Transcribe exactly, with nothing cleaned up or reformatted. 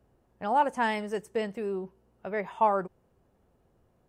And a lot of times it's been through a very hard